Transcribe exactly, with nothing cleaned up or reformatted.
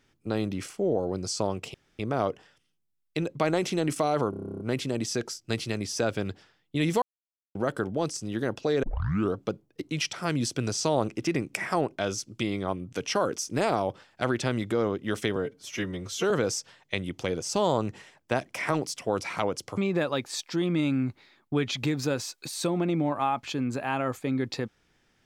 ninety-four when the song came out. In by nineteen ninety-five or nineteen ninety-six, nineteen ninety-seven, you know, you've already heard the record once and you're going to play it, but each time you spin the song, it didn't count as being on the charts. Now, every time you go to your favorite streaming service and you play the song, that counts towards how it's performed. For me, that like streaming, which gives us so many more options at our fingertips,